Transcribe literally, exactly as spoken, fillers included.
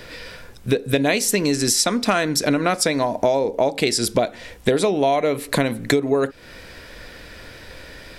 The the nice thing is, is sometimes, and I'm not saying all, all, all cases, but there's a lot of kind of good work.